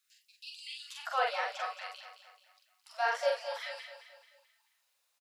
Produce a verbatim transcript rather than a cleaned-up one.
کاری انجام بدیم و خیلی مهمه.